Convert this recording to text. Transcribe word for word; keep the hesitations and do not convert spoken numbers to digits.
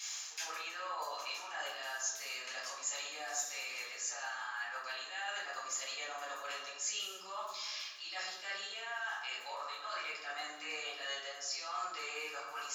ocurrido en una de las, de, de las comisarías de, de esa localidad, en la comisaría número cuarenta y cinco, y la Fiscalía eh, ordenó directamente la detención de los policías